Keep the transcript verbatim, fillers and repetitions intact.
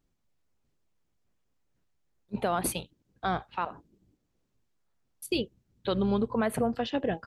Então, assim, ah, fala. Sim, todo mundo começa como faixa branca.